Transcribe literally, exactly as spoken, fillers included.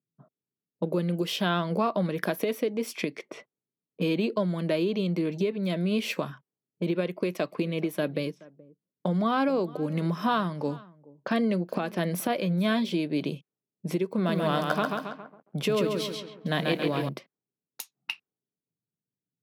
Ogwo nigushangwa omuri Kasese district eri omunda y'eirindiro ry'ebinyamaishwa eri barikweta Queen Elizabeth. Omwaro ogu ni muhango kandi nigukwatanisa enyanja ibiri zirikumanywa nka George na Edward.